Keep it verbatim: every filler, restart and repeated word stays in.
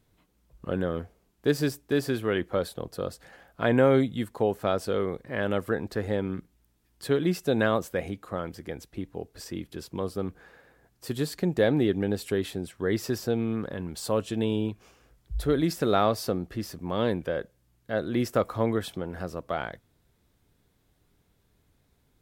I know. This is this is really personal to us. I know you've called Fazzo, and I've written to him to at least denounce the hate crimes against people perceived as Muslim, to just condemn the administration's racism and misogyny, to at least allow some peace of mind that at least our congressman has our back.